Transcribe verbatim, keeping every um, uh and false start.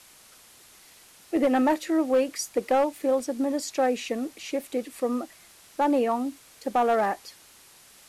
Within a matter of weeks, the Goldfields administration shifted from Buninyong to Ballarat.